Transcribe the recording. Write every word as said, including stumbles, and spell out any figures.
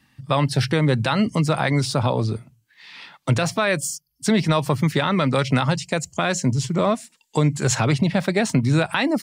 Warum zerstören wir dann unser eigenes Zuhause? Und das war jetzt ziemlich genau vor fünf Jahren beim Deutschen Nachhaltigkeitspreis in Düsseldorf. Und das habe ich nicht mehr vergessen. Diese eine